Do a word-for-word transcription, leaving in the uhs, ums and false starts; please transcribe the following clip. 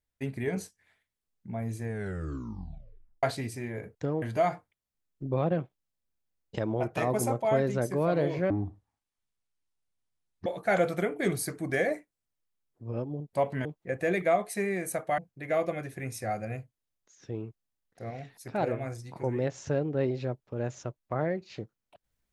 Tem criança, mas é. Achei, você Então, ajudar? bora? Quer montar Até com essa alguma parte aí coisa que você agora falou. já? Bom, cara, eu tô tranquilo. Se você puder, Vamos. top mesmo. É até legal que você, essa parte, legal dar uma diferenciada, né? Sim. Então, se você puder dar Cara, umas dicas aí. começando aí já por essa parte.